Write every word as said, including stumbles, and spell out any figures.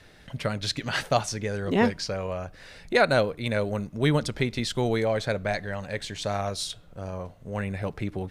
I'm trying to just get my thoughts together real yeah. quick. So, uh, yeah, no, you know, when we went to P T school, we always had a background in exercise, uh, wanting to help people